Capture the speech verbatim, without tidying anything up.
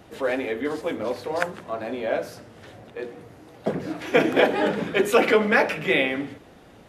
For any, have you ever played Maelstrom on N E S? It, it's like a mech game.